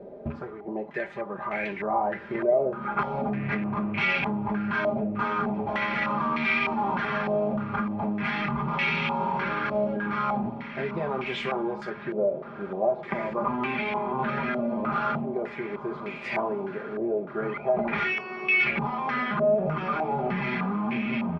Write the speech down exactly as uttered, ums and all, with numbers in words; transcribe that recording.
Looks like we can make Def Leppard high and dry, you know? And again, I'm just running this like through the, through the Les Paul, but I can go through with this with Telly and get really great head.